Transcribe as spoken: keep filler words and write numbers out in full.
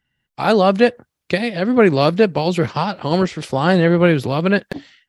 I loved it. Okay. Everybody loved it. Balls were hot. Homers were flying. Everybody was loving it.